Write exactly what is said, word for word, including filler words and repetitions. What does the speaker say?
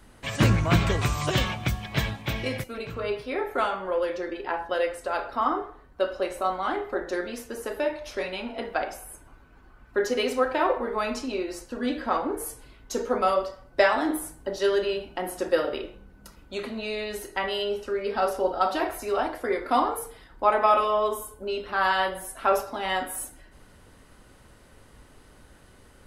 Sing, Michael, sing! It's Booty Quake here from roller derby athletics dot com, the place online for derby-specific training advice. For today's workout, we're going to use three cones to promote balance, agility, and stability. You can use any three household objects you like for your cones: water bottles, knee pads, houseplants.